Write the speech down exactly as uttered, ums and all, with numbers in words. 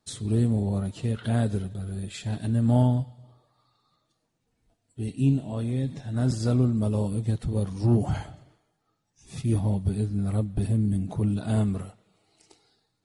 سوره مبارکه قدر برای شأن ما به این آیه تنزل الملائکة و الروح فیها باذن ربهم من کل امر